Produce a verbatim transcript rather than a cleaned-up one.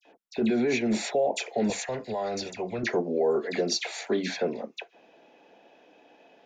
The division fought on the front lines of the Winter War against Free Finland.